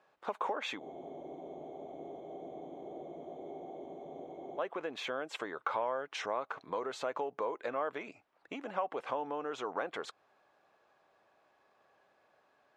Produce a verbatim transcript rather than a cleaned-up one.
Of course you will. Like with insurance for your car, truck, motorcycle, boat, and R V. Even help with homeowners or renters.